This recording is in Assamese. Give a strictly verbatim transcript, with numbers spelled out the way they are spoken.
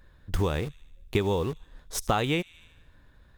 ধোঁৱাই কেৱল ষ্টাইয়ে